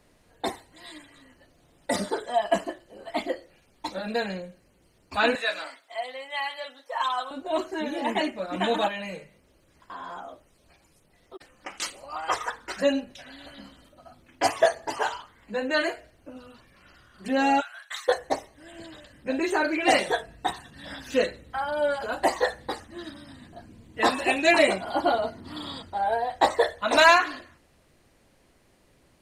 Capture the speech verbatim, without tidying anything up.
എന്താണ് പാലിച്ചാ അമ്മ പറയണേ ഇതെന്താണ് എന്ത് ഛർദിക്കണേ എന്താണ് അമ്മ